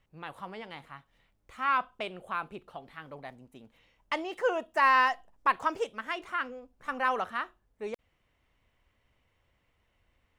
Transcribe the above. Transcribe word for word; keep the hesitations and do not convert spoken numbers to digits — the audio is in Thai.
หมายความว่ายังไงคะถ้าเป็นความผิดของทางโรงแรมจริงๆอันนี้คือจะปัดความผิดมาให้ทางทางเราเหรอคะ